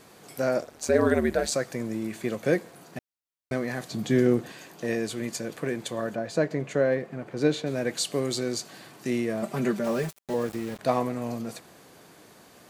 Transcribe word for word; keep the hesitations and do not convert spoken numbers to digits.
The, today we're going to be dissecting the fetal pig. And what we have to do is we need to put it into our dissecting tray in a position that exposes the uh, underbelly, or the abdominal and the th